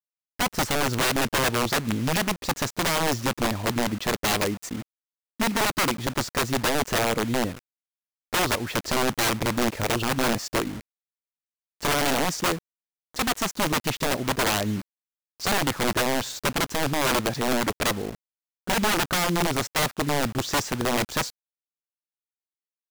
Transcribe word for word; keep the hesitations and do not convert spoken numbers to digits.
Tak si sami zvládnete levou zadní, může být při cestování s dětmi hodně vyčerpávající. Někdy natolik, že to zkazí den celé rodině. To za ušetření pár drobných rozhodně nestojí. Co máme na mysli? Třeba cestí v letiště na ubytování. Sami bychom téměř sto procent jeli veřejnou dopravou. Klidně lokálními zastávkovými busy se jdeme přes